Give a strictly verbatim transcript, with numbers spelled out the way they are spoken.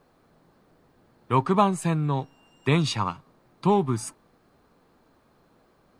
ろくばん線の電車は東武